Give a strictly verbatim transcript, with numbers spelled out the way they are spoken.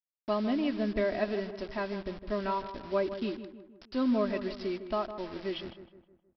While many of them bear evidence of having been thrown off at white heat, still more had received thoughtful revision.